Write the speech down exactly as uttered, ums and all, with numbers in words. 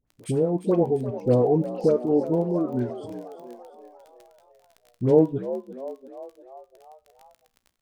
Ne oldu sabah olmuş ya? on iki saat oldu mu diyorsun? Ne oldu?